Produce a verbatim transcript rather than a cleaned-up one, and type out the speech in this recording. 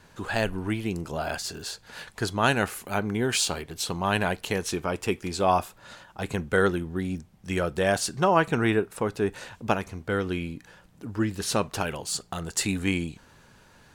who had reading glasses, because mine are, I'm nearsighted, so mine I can't see. If I take these off, I can barely read the Audacity. No, I can read it for the, but I can barely read the subtitles on the T V.